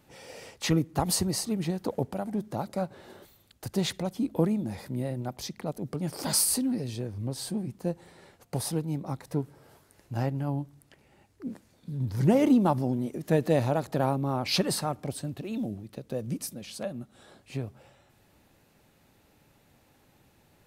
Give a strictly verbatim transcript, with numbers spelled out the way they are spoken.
Čili tam si myslím, že je to opravdu tak a to též platí o rýmech. Mě například úplně fascinuje, že v Mlsu, víte, v posledním aktu najednou v nejrýmavou, to je, to je hra, která má šedesát procent rýmů, víte, to je víc než sen, že jo.